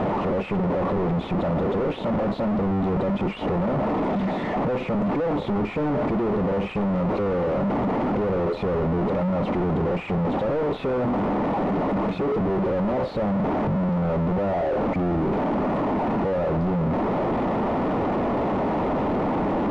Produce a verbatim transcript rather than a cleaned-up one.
Хорошо находится там тоже самое центр видеотактическое, да? Хорошо, клон совершен, период обращения Т первого тела будет равняться период обращения второго тела. Все это будет равняться два пи П один